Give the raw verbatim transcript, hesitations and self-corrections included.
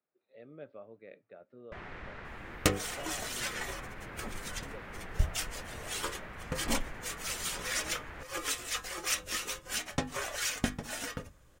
އެންމެ ފަހުގެ ގަތުލު